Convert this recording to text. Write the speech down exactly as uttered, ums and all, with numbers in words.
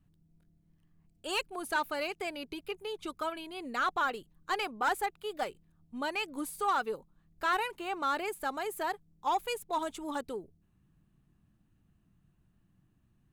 એક મુસાફરે તેની ટિકિટની ચૂકવણીની ના પાડી અને બસ અટકી ગઈ. મને ગુસ્સો આવ્યો કારણ કે મારે સમયસર ઓફિસ પહોંચવું હતું.